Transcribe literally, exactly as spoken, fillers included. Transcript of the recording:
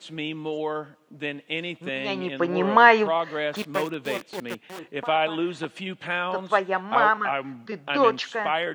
Меня не понимают, теперь, что твоя мама, ты дочка.